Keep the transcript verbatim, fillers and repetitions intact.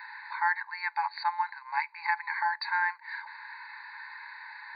heartedly about someone who might be having a hard time.